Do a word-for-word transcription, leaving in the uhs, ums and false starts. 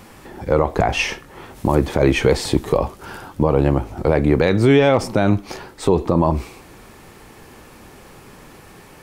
rakás, majd fel is vesszük, a Baranya legjobb edzője. Aztán szóltam a